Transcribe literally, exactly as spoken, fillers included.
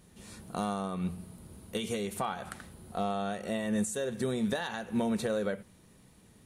um, aka five. Uh, and instead of doing that momentarily by